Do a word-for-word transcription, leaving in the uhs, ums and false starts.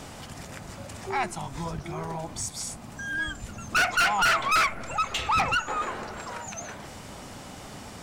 That's all good, girl. Psst, psst. Oh.